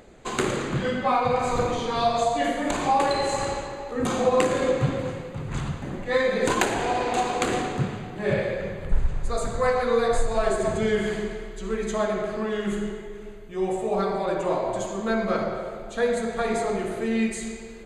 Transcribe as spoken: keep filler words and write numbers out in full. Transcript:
Good balance on the shots, different heights are important. Again, hit the ball here. So that's a great little exercise to do to really try and improve your forehand volley drop. Just remember, change the pace on your feeds.